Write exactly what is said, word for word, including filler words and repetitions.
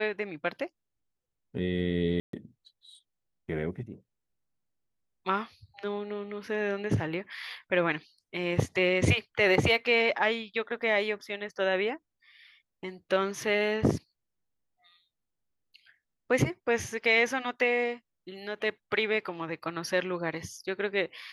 de mi parte? Eh, creo que sí. Ah, no, no, no sé de dónde salió, pero bueno, este, sí, te decía que hay, yo creo que hay opciones todavía, entonces, pues sí, pues que eso no te, no te prive como de conocer lugares. Yo creo que